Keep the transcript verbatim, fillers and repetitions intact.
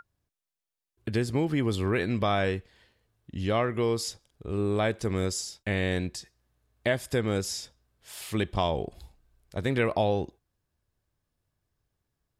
This movie was written by Yorgos Lanthimos and Efthymios Flippou. I think they're all